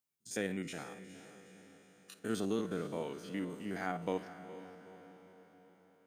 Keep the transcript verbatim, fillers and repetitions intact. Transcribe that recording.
say a new job. There's a little bit of both. You you have both